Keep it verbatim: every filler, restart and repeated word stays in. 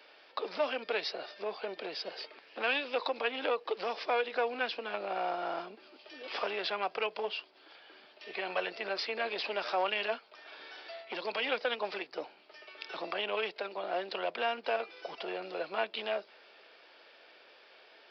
Dos empresas, dos empresas. También dos compañeros, dos fábricas. Una es una fábrica que se llama Propos, que queda en Valentín Alsina, que es una jabonera. Y los compañeros están en conflicto. Los compañeros hoy están adentro de la planta, custodiando las máquinas.